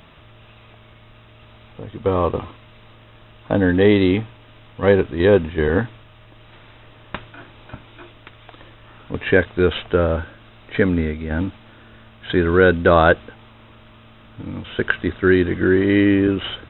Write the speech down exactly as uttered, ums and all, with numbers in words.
like about one hundred eighty right at the edge there. We'll check this uh, chimney again. See the red dot, sixty-three degrees.